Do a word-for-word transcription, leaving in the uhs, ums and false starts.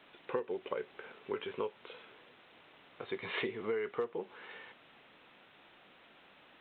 purple pipe, which is not, as you can see, very purple.